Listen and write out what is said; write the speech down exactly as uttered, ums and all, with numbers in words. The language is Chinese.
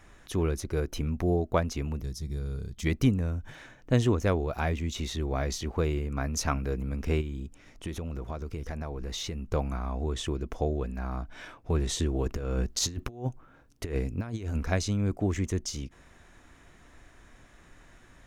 做了这个停播关节目的这个决定呢？但是我在我 I G 其实我还是会蛮长的，你们可以追踪我的话都可以看到我的限动啊，或者是我的 po 文啊，或者是我的直播。对，那也很开心，因为过去这几